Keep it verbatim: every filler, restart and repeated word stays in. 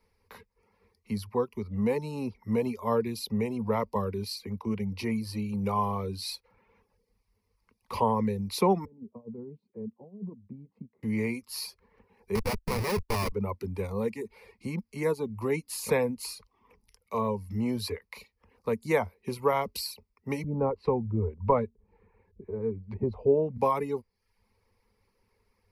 He's worked with many, many artists, many rap artists, including Jay-Z, Nas, Common, so many others. And all the beats he creates, they got my head bobbing up and down. Like it, he, he has a great sense of music. Like, yeah, his raps, maybe not so good, but uh, his whole body of